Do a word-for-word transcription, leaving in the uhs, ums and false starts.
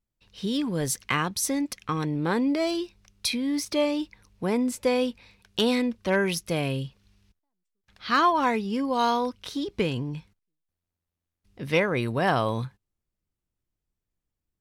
He was absent on Monday, Tuesday, Wednesday, and Thursday. How are you all keeping? Very well.